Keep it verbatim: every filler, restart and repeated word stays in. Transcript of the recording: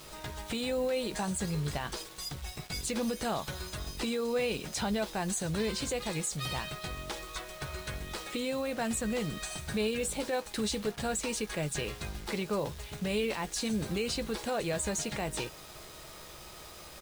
브이오에이 방송입니다. 지금부터 브이오에이 저녁 방송을 시작하겠습니다. 브이오에이 방송은 매일 새벽 두 시부터 세 시까지, 그리고 매일 아침 네 시부터 여섯 시까지